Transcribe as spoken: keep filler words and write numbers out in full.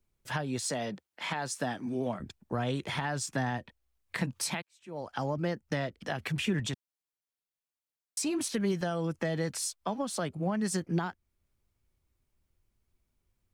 how you said, has that warmth, right? Has that contextual element that a computer just seems to me, though, that it's almost like one is it not